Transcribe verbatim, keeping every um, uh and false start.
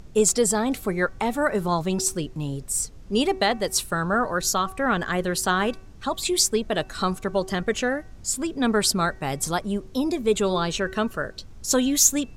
is designed for your ever-evolving sleep needs. Need a bed that's firmer or softer on either side? Helps you sleep at a comfortable temperature? Sleep Number smart beds let you individualize your comfort, so you sleep